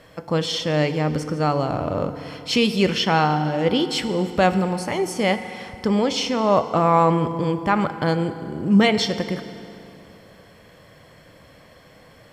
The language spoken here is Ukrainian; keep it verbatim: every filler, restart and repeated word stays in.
Також, я би сказала, ще гірша річ в певному сенсі, тому що е, там менше таких